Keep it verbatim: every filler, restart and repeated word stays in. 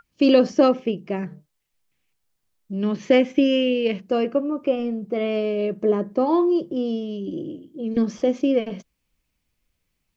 filosófica. No sé si estoy como que entre Platón y, y, y no sé si de